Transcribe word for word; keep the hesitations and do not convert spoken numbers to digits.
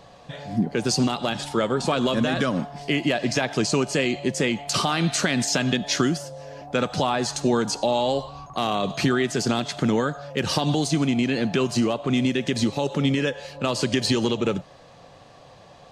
because this will not last forever. So I love and that. And they don't. It, yeah, exactly. So it's a it's a time transcendent truth that applies towards all uh, periods as an entrepreneur. It humbles you when you need it and builds you up when you need it, gives you hope when you need it, and also gives you a little bit of